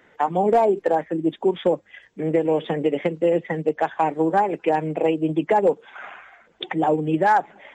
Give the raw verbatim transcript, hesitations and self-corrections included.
Zamora, y tras el discurso de los dirigentes de Caja Rural que han reivindicado la unidad